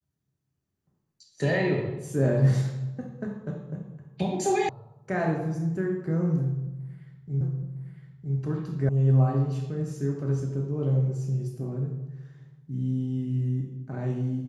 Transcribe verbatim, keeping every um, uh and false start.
Sério? Sério. Como que você vai? Cara, eu fiz um intercâmbio em, em Portugal. E aí lá a gente conheceu, parece até dorama, assim, a história. E aí